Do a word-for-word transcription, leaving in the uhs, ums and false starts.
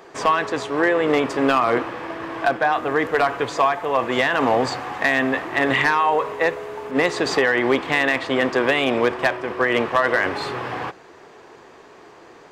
Scientists really need to know about the reproductive cycle of the animals and, and how, if necessary, we can actually intervene with captive breeding programs.